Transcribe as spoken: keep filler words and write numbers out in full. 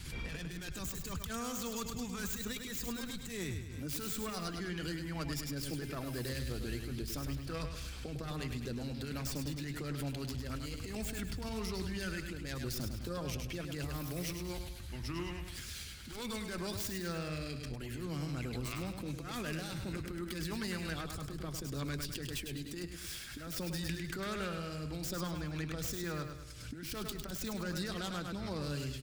R M D Matin, sept heures quinze, on retrouve Cédric et son invité. Ce soir a lieu une réunion à destination des parents d'élèves de l'école de Saint-Victor. On parle évidemment de l'incendie de l'école vendredi dernier et on fait le point aujourd'hui avec le maire de Saint-Victor, Jean-Pierre Guérin. Bonjour. Bonjour. Bon, donc d'abord c'est euh, pour les vœux, hein, malheureusement qu'on parle. Là, on n'a pas eu l'occasion, mais on est rattrapé par cette dramatique actualité. L'incendie de l'école, euh, bon ça va, on est, on est passé, euh, le choc est passé, on va dire. Là maintenant, euh,